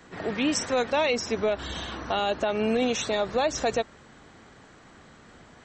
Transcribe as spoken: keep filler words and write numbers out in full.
Убийство, да, если бы а, там нынешняя власть хотя бы